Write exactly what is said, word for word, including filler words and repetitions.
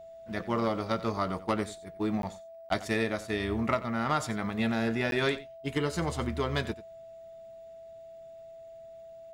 de acuerdo a los datos a los cuales pudimos acceder hace un rato nada más en la mañana del día de hoy y que lo hacemos habitualmente.